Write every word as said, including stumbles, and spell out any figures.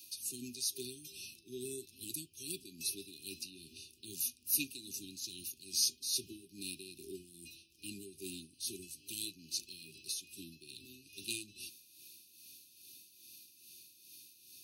from despair, or are there problems with the idea of thinking of oneself as subordinated or under the sort of guidance of a supreme being? Again,